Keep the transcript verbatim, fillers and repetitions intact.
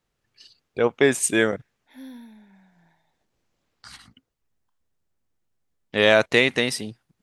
Até o P C, mano. É, tem, tem sim.